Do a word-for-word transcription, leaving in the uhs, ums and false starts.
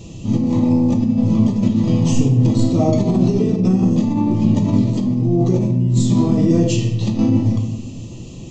Супостата длина у границ маячит.